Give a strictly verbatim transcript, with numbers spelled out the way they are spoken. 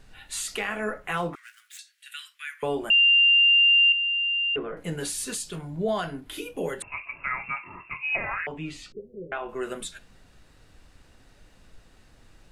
Scatter algorithms developed by Roland in the System one keyboards. All these scatter algorithms